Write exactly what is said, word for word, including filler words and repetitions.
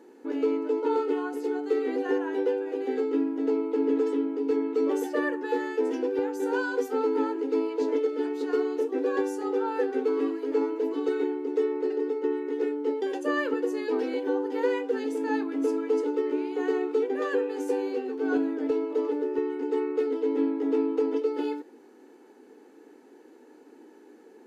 with a long lost brother that I never knew. We'll start a band and be ourselves, walk on the beach and pick up shells. We'll laugh so hard we're rolling on the floor. And I want to it all again, play Skyward Sword till three a m You're not missing a brother anymore.